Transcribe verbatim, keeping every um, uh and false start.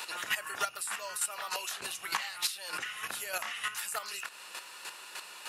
Every rapper slow, so my motion is reaction. Yeah, cause I'm